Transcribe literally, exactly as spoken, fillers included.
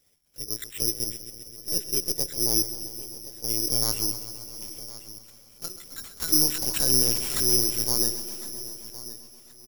tego sprzętu. Jest tylko to, co mam w swoim garażu. Nóż kuchenny, nie używany.